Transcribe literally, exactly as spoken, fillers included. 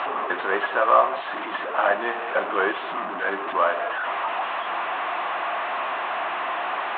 des Restaurants ist eine der größten weltweit.